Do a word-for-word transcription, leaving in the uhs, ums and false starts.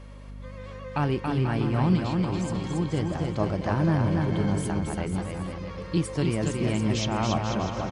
Ali ima i oni koji se trude da toga dana ne budu na sam sedmice. Istorija zbijanja šala